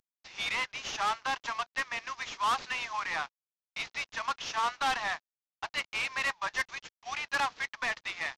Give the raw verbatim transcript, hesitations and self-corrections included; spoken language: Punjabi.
ਹੀਰੇ ਦੀ ਸ਼ਾਨਦਾਰ ਚਮਕ ਤੇ ਮੈਨੂੰ ਵਿਸ਼ਵਾਸ ਨਹੀਂ ਹੋ ਰਿਹਾ। ਇਸ ਦੀ ਚਮਕ ਸ਼ਾਨਦਾਰ ਹੈ ਅਤੇ ਇਹ ਮੇਰੇ ਬਜਟ ਵਿੱਚ ਪੂਰੀ ਤਰ੍ਹਾਂ ਫਿੱਟ ਬੈਠਦੀ ਹੈ।